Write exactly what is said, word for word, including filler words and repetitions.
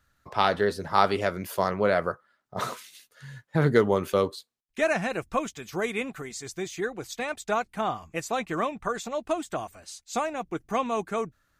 Padres and Javi having fun, whatever. Have a good one, folks. Get ahead of postage rate increases this year with Stamps dot com. It's like your own personal post office. Sign up with promo code